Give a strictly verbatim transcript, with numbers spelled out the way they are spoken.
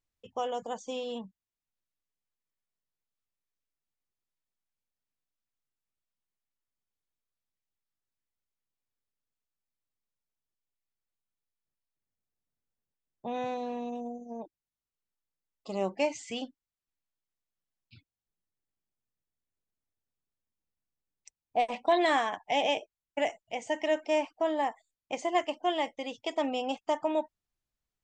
¿Y cuál otra sí? Mm, creo que sí. Es con la, eh, eh, cre- esa creo que es con la, esa es la que es con la actriz que también está como